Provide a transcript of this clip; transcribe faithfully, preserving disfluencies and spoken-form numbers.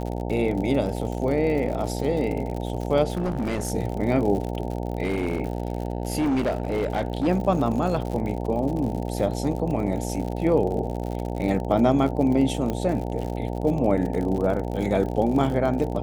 Eh, mira, eso fue hace, eso fue hace unos meses, fue en agosto. Eh, sí, mira, eh, aquí en Panamá las Comic Con se hacen como en el sitio, en el Panama Convention Center, que es como el, el lugar, el galpón más grande para